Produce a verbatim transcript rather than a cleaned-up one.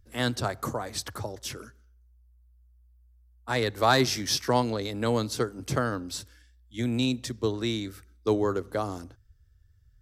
Antichrist culture. I advise you strongly, in no uncertain terms, you need to believe the Word of God.